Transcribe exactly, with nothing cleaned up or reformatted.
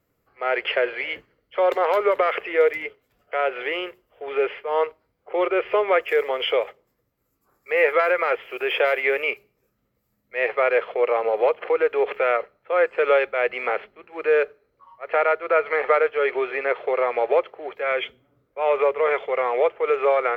مرکزی، چهارمحال و بختیاری، قزوین، خوزستان، کردستان و کرمانشاه. محور مسعود شهریانی، محور خرم‌آباد پل دختر تا اطلاع بعدی مسدود بوده و تردد از محور جایگزین خرم‌آباد کوهدشت و آزادراه خرم‌آباد پل زال